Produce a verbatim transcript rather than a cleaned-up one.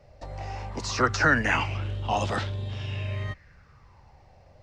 It's your turn now, Oliver.